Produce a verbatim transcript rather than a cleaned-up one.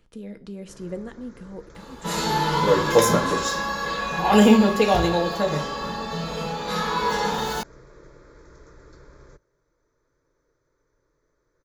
Dear, dear Stephen, let me go. Right, postmessage. 아니, 어떻게 아닌 것 같아.